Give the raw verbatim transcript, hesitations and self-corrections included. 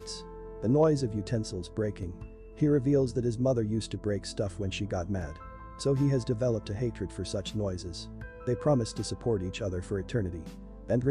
The noise of utensils breaking. He reveals that his mother used to break stuff when she got mad. So he has developed a hatred for such noises. They promise to support each other for eternity. And